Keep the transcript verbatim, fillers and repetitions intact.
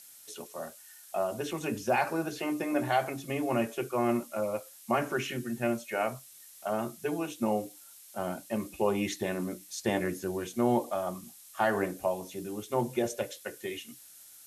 so far. Uh, this was exactly the same thing that happened to me when I took on uh, my first superintendent's job. Uh, there was no uh, employee standard, standards. There was no um, hiring policy. There was no guest expectation.